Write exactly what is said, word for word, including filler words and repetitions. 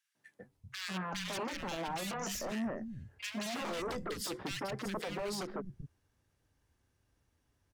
Πολύ καλά, είναι ωραίο το τσιφάκι που τα βάζουμε